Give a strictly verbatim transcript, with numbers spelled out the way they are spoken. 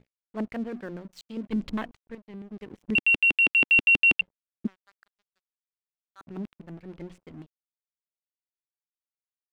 Like other girls, she had been taught to presume it was most of them convinced me.